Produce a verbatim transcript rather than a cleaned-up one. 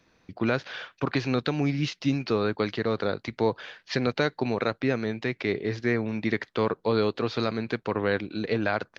películas porque se nota muy distinto de cualquier otra. Tipo, se nota como rápidamente que es de un director o de otro solamente por ver el el arte